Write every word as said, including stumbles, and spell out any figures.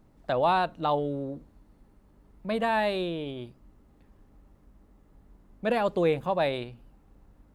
แต่ว่าเราไม่ได้ไม่ได้เอาตัวเองเข้าไป